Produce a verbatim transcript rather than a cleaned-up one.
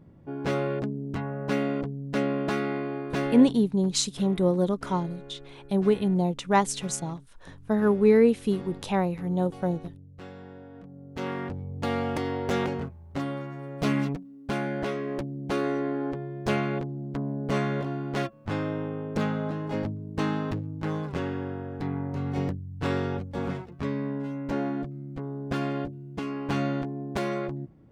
In the evening she came to a little cottage, and went in there to rest herself, for her weary feet would carry her no further.